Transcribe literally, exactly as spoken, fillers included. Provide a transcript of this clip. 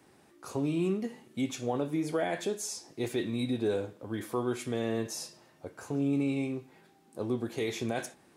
cleaned each one of these ratchets. If it needed a, a refurbishment, a cleaning, a lubrication, that's